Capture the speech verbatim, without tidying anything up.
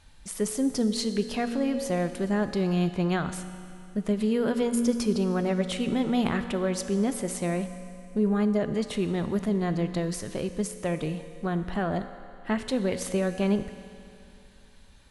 The symptoms should be carefully observed without doing anything else. With the view of instituting whatever treatment may afterwards be necessary, we wind up the treatment with another dose of Apis thirty, one pellet, after which the organic